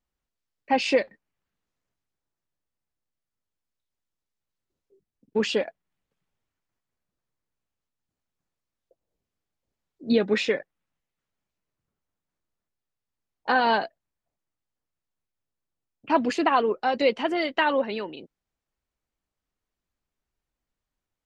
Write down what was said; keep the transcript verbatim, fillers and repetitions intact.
它是不是？也不是。呃，它不是大陆，呃，对，它在大陆很有名。